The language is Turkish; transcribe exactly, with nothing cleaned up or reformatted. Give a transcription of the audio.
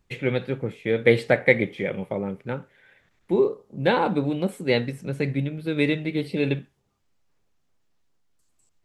beş kilometre koşuyor. beş dakika geçiyor ama falan filan. Bu ne abi, bu nasıl yani, biz mesela günümüzü verimli geçirelim.